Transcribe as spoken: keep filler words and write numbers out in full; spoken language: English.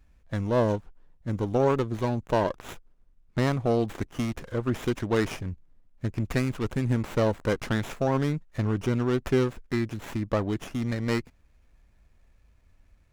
and love, and the lord of his own thoughts. Man holds the key to every situation, and contains within himself that transforming and regenerative agency by which he may make